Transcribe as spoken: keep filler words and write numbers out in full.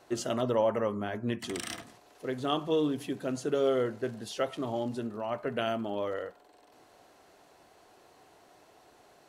is another order of magnitude. For example, if you consider the destruction of homes in Rotterdam or